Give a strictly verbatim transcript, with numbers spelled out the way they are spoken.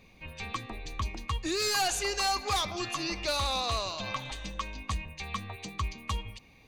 ihe si n'egwu apụta ike